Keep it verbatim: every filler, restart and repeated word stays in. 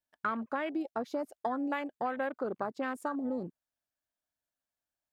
आमकांय बी अशेंच online order करपाचें आसा म्हणून